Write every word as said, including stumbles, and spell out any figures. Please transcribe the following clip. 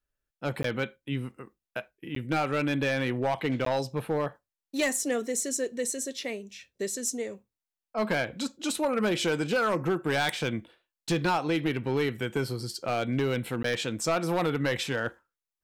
Okay, but you've uh, you've not run into any walking dolls before? Yes, no, this is a this is a change. This is new. Okay, just just wanted to make sure. The general group reaction did not lead me to believe that this was uh, new information, so I just wanted to make sure.